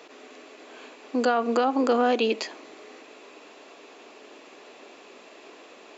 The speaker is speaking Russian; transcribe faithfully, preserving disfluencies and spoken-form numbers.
гав гав говорит